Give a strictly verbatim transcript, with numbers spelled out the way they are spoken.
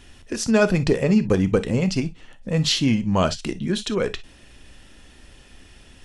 It's nothing to anybody but Auntie, and she must get used to it.